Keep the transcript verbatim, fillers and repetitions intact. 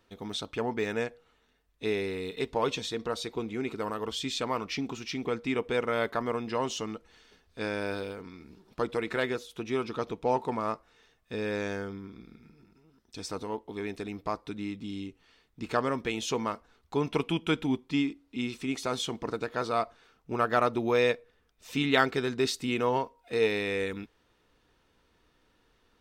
come sappiamo bene, e, e poi c'è sempre la second unit che dà una grossissima mano, cinque su cinque al tiro per Cameron Johnson. Eh, poi Torrey Craig a sto giro ha giocato poco, ma ehm, c'è stato ovviamente l'impatto di, di, di Cameron Payne. Insomma, contro tutto e tutti i Phoenix Suns si sono portati a casa una gara due, figlia anche del destino, e